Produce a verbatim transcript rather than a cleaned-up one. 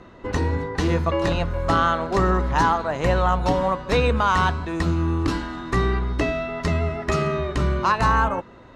If I can't find work, how the hell I'm gonna pay my dues? I got a